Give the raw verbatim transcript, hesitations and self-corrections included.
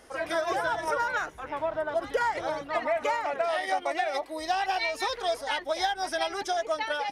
¿Por qué? Por favor, de la ¿Por qué? ¿Por qué? Ellos nos deben cuidar a nosotros, apoyarnos en la lucha de contra...